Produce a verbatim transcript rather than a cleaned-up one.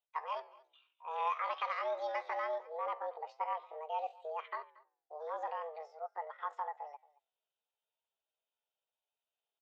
تمام. آه انا كان عندي مثلا ان انا كنت بشتغل في مجال السياحه، ونظرا للظروف اللي حصلت اللي